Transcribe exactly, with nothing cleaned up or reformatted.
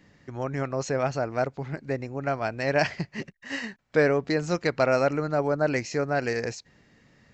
demonio no se va a salvar por- de ninguna manera, pero pienso que para darle una buena lección al